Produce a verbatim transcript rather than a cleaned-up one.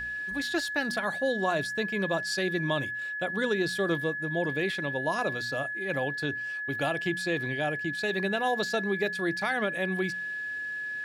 We just spend our whole lives thinking about saving money. That really is sort of a, the motivation of a lot of us, uh, you know, to we've got to keep saving, we've got to keep saving. And then all of a sudden we get to retirement and we